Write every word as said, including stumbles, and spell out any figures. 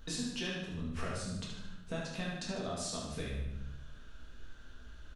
Is a gentleman present that can tell us something?